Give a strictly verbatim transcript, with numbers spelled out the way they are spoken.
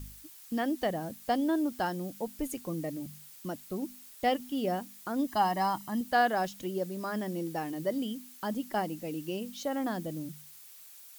ನಂತರ ತನ್ನನ್ನು ತಾನು ಒಪ್ಪಿಸಿಕೊಂಡನು ಮತ್ತು ಟರ್ಕಿಯ ಅಂಕಾರಾ ಅಂತಾರಾಷ್ಟ್ರೀಯ ವಿಮಾನ ನಿಲ್ದಾಣದಲ್ಲಿ ಅಧಿಕಾರಿಗಳಿಗೆ ಶರಣಾದನು.